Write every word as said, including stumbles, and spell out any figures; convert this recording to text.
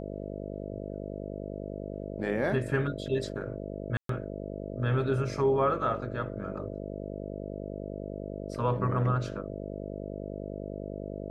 Neye? Bir Family şeye çıkıyor. Mehmet Öz'ün şovu vardı da artık yapmıyor herhalde. Sabah programlarına çıkar.